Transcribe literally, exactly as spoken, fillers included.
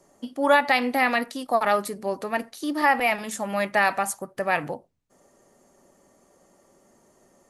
এই পুরা টাইমটা আমার কি করা উচিত বলতো, মানে কিভাবে আমি সময়টা পাস করতে পারবো?